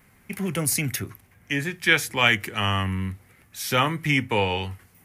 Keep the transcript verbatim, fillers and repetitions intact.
people who don't seem to. Is it just like um, some people